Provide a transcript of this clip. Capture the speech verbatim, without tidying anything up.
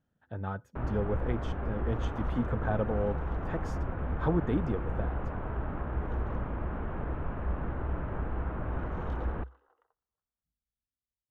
and not deal with H, uh, H T T P compatible text? How would they deal with that?